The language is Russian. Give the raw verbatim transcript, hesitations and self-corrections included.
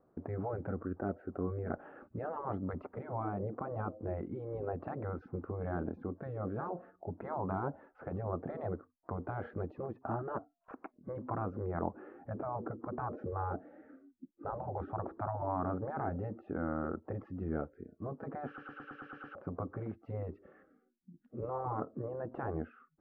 Это его интерпретация этого мира. И она может быть кривая, непонятная и не натягиваться на твою реальность. Вот ты ее взял, купил, да, сходил на тренинг, пытаешься натянуть, а она не по размеру. Это как пытаться на, на ногу сорок второго размера одеть э, тридцать девятый. Ну, ты, конечно, покряхтеть, но не натянешь.